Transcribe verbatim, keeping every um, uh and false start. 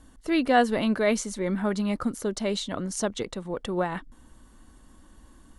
Three girls were in Grace's room holding a consultation on the subject of what to wear.